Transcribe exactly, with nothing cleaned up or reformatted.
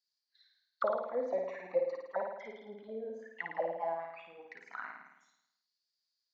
Golfers are treated to breathtaking views and dynamic hole designs.